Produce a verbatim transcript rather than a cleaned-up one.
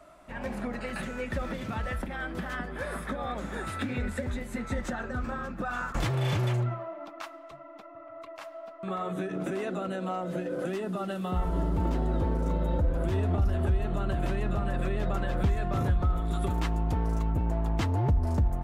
Mam wy, wyjebane mam, wy, wyjebane mam. Wyjebane, wyjebane, wyjebane, wyjebane, wyjebane mam.